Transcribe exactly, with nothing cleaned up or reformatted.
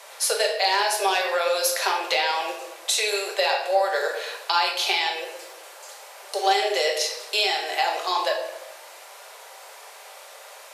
so that as my rows come down to that border, I can blend it in on the